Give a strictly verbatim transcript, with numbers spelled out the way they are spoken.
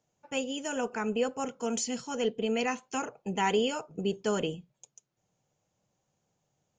Su apellido lo cambió por consejo del primer actor Darío Vittori.